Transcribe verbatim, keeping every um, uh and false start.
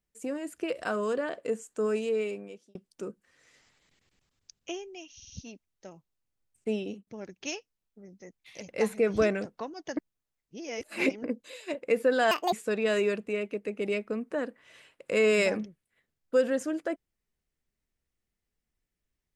cuestión es que ahora estoy en Egipto. En Egipto. ¿Y Sí, por qué de- es estás en que bueno, Egipto? ¿Cómo te... Y eso, dime. esa es la historia divertida que te quería contar. Eh, Dale. pues resulta